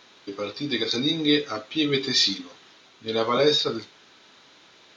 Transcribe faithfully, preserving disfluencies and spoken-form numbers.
Le partite casalinghe a Pieve Tesino, nella palestra del